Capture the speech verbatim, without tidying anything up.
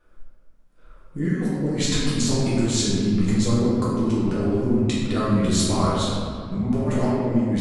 You're always taking something to say because I will go to the deep down you despise. But all you